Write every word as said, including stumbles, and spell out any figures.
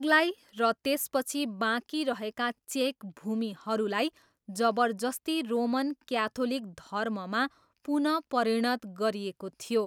प्रागलाई र त्यसपछि बाँकी रहेका चेक भूमिहरूलाई जबरजस्ती रोमन क्याथोलिक धर्ममा पुनः परिणत गरिएको थियो।